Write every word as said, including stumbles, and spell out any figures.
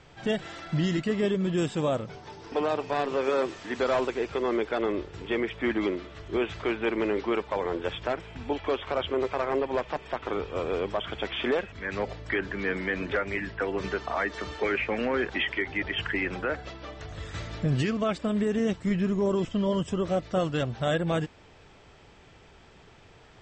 Biylike gelim müdösü var. Bular bardığı liberaldık ekonomikanın jemiştүүлүгүн öz көздөрү менен көрүп калган жаштар. Бул көз караш менен караганда булар таптакыр башкача кишилер. Мен окуп келдим, мен жаңы элде болом деп айтып коюш оңой, ишке кириш кыйын да. Жыл баштан бери күйдүргү оорусунун онунчу катталды. Айрым